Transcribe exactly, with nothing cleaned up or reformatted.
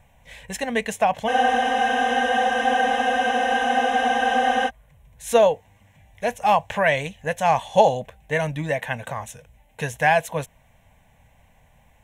It's going to make us stop playing. So, let's all pray, let's all hope they don't do that kind of concept. Because that's what's